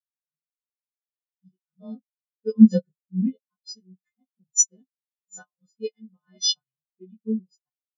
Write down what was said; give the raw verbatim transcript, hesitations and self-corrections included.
Für unser Gefühl absolut kein Fenster, sagt auch hier ein Wahlschein für die Bundestagswahl.